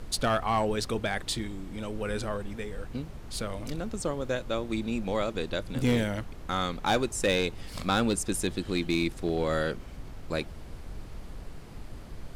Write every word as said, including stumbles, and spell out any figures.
start, I always go back to, you know, what is already there. Mm-hmm. So, and nothing's wrong with that, though. We need more of it, definitely. Yeah. Um, I would say mine would specifically be for, like,